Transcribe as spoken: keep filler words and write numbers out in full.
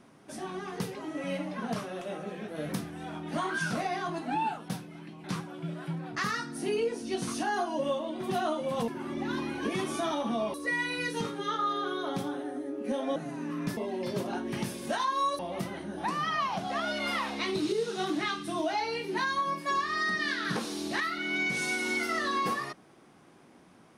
Come share with me. I'll tease your soul. It's all days of mine. Come on. Those, and you don't have to wait no more.